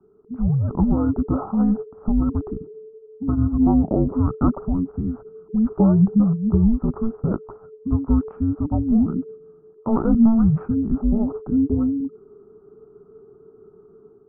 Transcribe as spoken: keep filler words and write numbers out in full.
Julia arrived at the highest celebrity, but as among all her excellencies, we find not those of her sex, the virtues of a woman, our admiration is lost in blame.